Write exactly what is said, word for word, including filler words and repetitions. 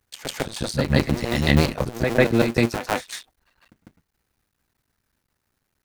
structures may contain any of the regulated types.